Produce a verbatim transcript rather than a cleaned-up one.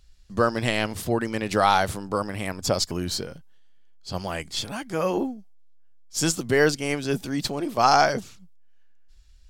Birmingham, forty-minute drive from Birmingham to Tuscaloosa. So I'm like, should I go? Since the Bears game's at three twenty-five,